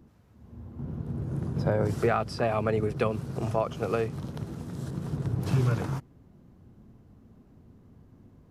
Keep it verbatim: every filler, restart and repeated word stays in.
So it'd be hard to say how many we've done, unfortunately. Too many.